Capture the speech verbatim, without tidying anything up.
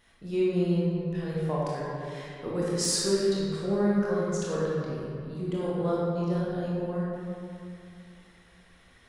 You mean, Penny faltered, with a swift, imploring glance toward Undine, you don't love me, then, any more?